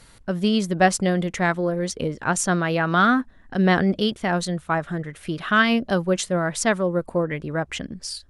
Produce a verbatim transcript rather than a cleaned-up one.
Of these, the best known to travelers is Asamayama, a mountain eight thousand five hundred feet high, of which there are several recorded eruptions.